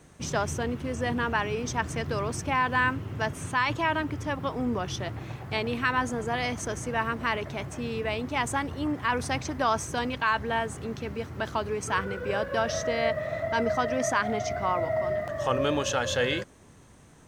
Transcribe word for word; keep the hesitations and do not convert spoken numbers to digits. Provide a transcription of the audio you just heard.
داستانی توی ذهنم برای این شخصیت درست کردم و سعی کردم که طبق اون باشه، یعنی هم از نظر احساسی و هم حرکتی، و اینکه اصلا این عروسک چه داستانی قبل از اینکه بخواد روی صحنه بیاد داشته و میخواد روی صحنه چی کار بکنه. خانم مشعشعی